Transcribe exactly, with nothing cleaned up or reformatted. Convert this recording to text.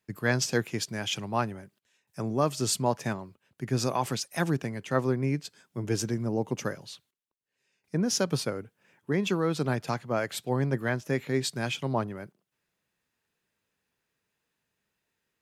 the Grand Staircase National Monument, and loves this small town because it offers everything a traveler needs when visiting the local trails. In this episode, Ranger Rose and I talk about exploring the Grand Staircase National Monument,